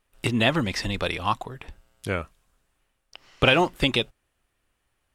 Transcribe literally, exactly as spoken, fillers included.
it never makes anybody awkward. Yeah. But I don't think it